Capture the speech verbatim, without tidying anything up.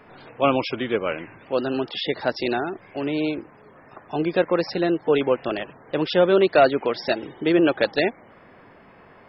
পরামর্শ দিতে পারেন? প্রধানমন্ত্রী শেখ হাসিনা উনি অঙ্গীকার করেছিলেন পরিবর্তনের এবং সেভাবে উনি কাজও করছেন বিভিন্ন ক্ষেত্রে।